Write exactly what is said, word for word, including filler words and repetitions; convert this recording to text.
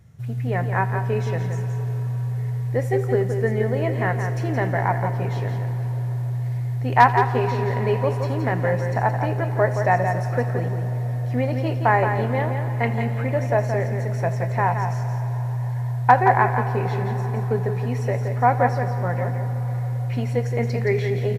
P P M applications. This includes the newly enhanced Team Member application. The application enables team members to update report statuses quickly, communicate via email, and view predecessor and successor tasks. Other applications include the P six Progress Reporter, P six Integration A